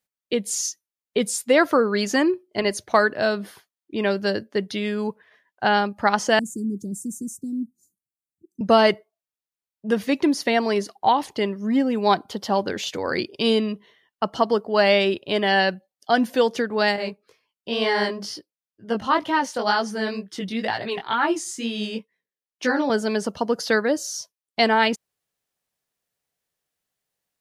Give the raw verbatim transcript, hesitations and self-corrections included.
it's it's there for a reason, and it's part of, you know, the the due um, process in the justice system. But the victims' families often really want to tell their story in a public way, in a unfiltered way, and the podcast allows them to do that. I mean, I see journalism as a public service, and I